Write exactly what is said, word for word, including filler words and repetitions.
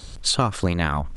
Softly now.